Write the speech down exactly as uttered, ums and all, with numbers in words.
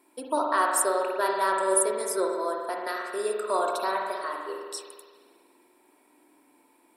با ابزار و لوازم زغال و نحوه کارکرد هر یک.